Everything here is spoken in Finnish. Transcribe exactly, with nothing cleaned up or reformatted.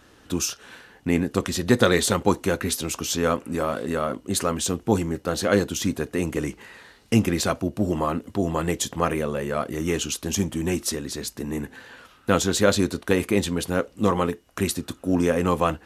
niin toki se detaljeissaan poikkeaa kristinuskossa ja, ja, ja islamissa, mutta pohjimmiltaan se ajatus siitä, että enkeli, enkeli saapuu puhumaan, puhumaan neitsyt Marjalle ja, ja Jeesus sitten syntyy neitseellisesti, niin nämä on sellaisia asioita, jotka ehkä ensimmäisenä normaali kristitty kuulija ei noin vaan